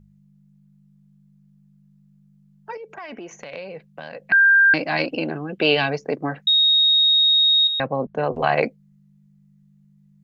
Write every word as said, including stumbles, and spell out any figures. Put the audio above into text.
Well, you'd probably be safe, but I, I you know, it'd be obviously more able to like